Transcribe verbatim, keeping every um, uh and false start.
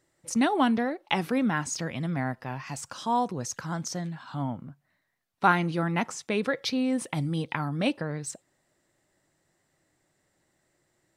It's no wonder every master in America has called Wisconsin home. Find your next favorite cheese and meet our makers